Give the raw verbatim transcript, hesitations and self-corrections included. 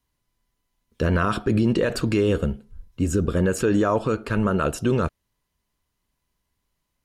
Danach beginnt er zu gären. Diese Brennnesseljauche kann man als Dünger